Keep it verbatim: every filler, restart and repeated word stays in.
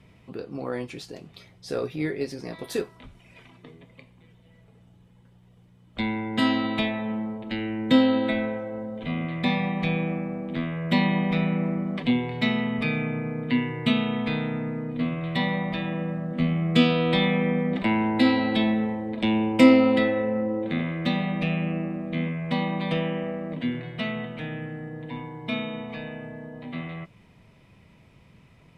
a bit more interesting. So here is example two.